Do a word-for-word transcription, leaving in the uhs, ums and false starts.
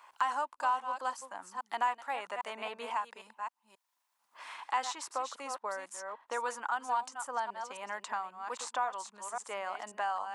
I hope God will bless them, and I pray that they may be happy." As she spoke these words, there was an unwonted solemnity in her tone which startled Missus Dale and Belle.